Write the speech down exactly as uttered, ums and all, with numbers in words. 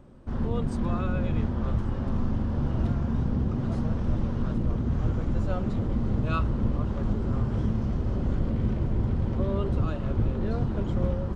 Und zwei den Gesamt. Ja. Und I have it. Ja, Control.